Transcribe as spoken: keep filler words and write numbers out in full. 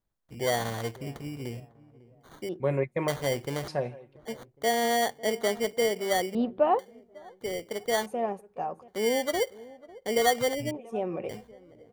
Ya, es increíble. Sí. Bueno, ¿y qué más hay? ¿Qué más hay? Está el concierto de Dua Lipa, que creo que va a ser hasta octubre. El de Bad Bunny es en diciembre.